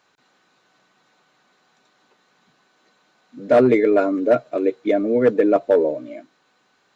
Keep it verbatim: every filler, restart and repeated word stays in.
Dall'Irlanda alle pianure della Polonia.